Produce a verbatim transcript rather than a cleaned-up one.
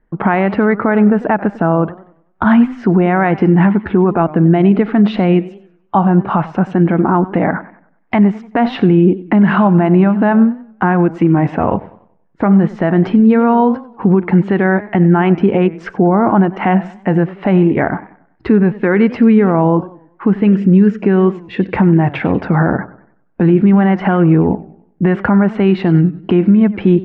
Prior to recording this episode, I swear I didn't have a clue about the many different shades of imposter syndrome out there, and especially in how many of them I would see myself. From the seventeen-year-old who would consider a ninety-eight score on a test as a failure, to the thirty-two-year-old who thinks new skills should come natural to her. Believe me when I tell you, this conversation gave me a peek